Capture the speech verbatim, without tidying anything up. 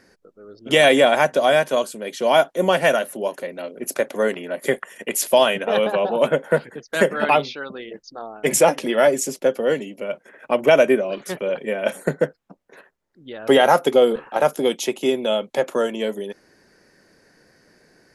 But there was no yeah, yeah. I had to. I had to also make sure. I in my head, I thought, okay, no, it's pepperoni. Like it's fine. However, it's pepperoni. I'm, surely it's not exactly right. It's just pepperoni. But I'm glad I did ask. But yeah, yeah. But yeah, I'd have to go. I'd have to go chicken, um, pepperoni over in.